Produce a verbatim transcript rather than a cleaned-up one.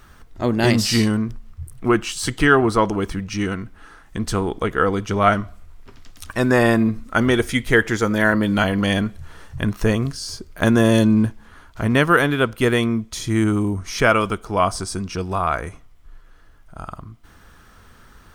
Oh, nice. In June, which Sekiro was all the way through June until like early July. And then I made a few characters on there. I made an Iron Man and things. And then I never ended up getting to Shadow of the Colossus in July. Um,